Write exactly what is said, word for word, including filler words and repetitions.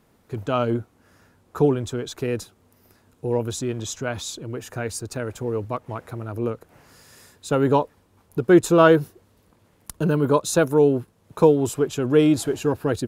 could doe call into its kid, or obviously in distress, in which case the territorial buck might come and have a look. So we've got the Bootaloo, and then we've got several calls which are reeds, which are operated